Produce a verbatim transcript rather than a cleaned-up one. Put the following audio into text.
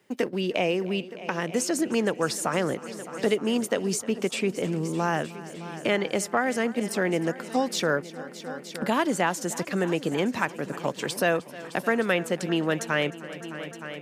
that we, A, we, uh, this doesn't mean that we're silent, but it means that we speak the truth in love. And as far as I'm concerned, in the culture, God has asked us to come and make an impact for the culture. So a friend of mine said to me one time,